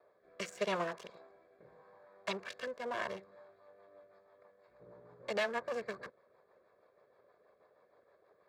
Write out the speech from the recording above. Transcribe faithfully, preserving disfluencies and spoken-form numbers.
essere amati. È importante amare. Ed è una cosa che ho capito.